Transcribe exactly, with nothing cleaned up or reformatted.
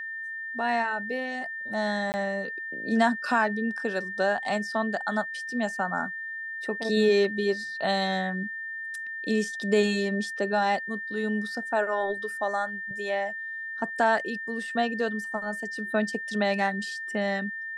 Bayağı bir e, yine kalbim kırıldı. En son da anlatmıştım ya sana. Çok Evet. iyi bir e, ilişkideyim, işte gayet mutluyum, bu sefer oldu falan diye. Hatta ilk buluşmaya gidiyordum, sana saçım fön çektirmeye gelmiştim.